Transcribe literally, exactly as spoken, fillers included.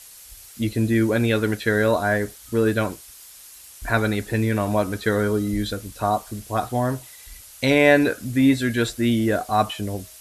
you can do any other material. I really don't have any opinion on what material you use at the top for the platform. And these are just the uh, optional